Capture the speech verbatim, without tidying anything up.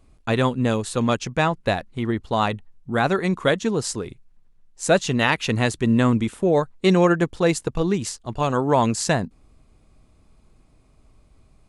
"I don't know so much about that," he replied, rather incredulously. "Such an action has been known before in order to place the police upon a wrong scent."